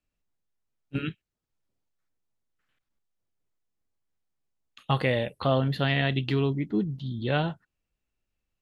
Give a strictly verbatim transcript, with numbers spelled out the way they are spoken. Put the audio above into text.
Hmm. Oke, kalau misalnya di geologi itu dia